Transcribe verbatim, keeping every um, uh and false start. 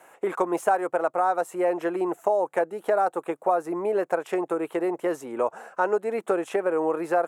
Il commissario per la privacy Angeline Falk ha dichiarato che quasi milletrecento richiedenti asilo hanno diritto a ricevere un risarcimento